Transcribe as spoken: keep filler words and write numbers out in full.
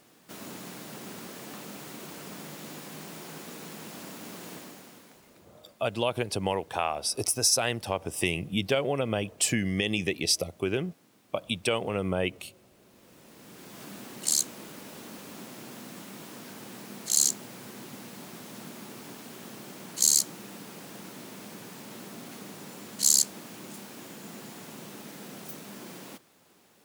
I'd liken it to model cars. It's the same type of thing. You don't want to make too many that you're stuck with them, but you don't want to make